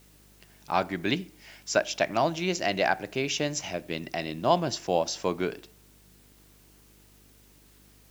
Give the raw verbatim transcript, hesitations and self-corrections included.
Arguably, such technologies and their applications have been an enormous force for good.